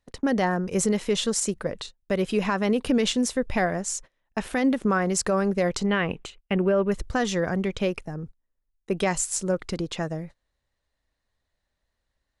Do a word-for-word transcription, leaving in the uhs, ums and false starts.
Madame, is an official secret, but if you have any commissions for Paris, a friend of mine is going there tonight, and will with pleasure undertake them." The guests looked at each other.